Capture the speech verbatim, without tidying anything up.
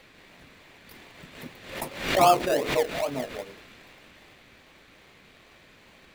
Okay, no, I'm not worried.